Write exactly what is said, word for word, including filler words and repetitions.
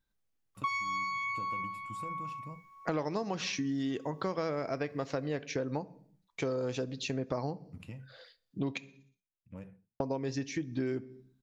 Toi, tu tu t'habites tout seul, toi, chez toi? Alors non, moi je suis encore euh, avec ma famille actuellement, que j'habite chez mes parents. Ok. Donc Ouais. pendant mes études de